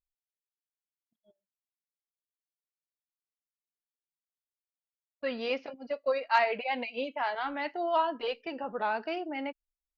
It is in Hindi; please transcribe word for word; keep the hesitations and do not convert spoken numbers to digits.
तो ये सब मुझे कोई आइडिया नहीं था ना, मैं तो वहां देख के घबरा गई। मैंने